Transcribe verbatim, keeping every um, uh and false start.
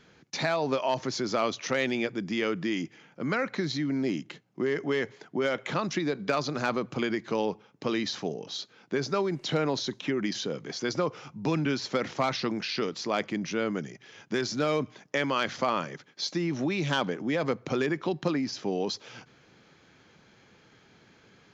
tell the officers I was training at the D O D, America's unique. We're, we're, we're a country that doesn't have a political police force. There's no internal security service. There's no Bundesverfassungsschutz like in Germany. There's no M I five. Steve, we have it. We have a political police force